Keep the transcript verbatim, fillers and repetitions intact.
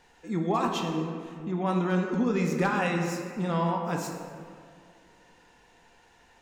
You're watching, you're wondering, who are these guys, you know, as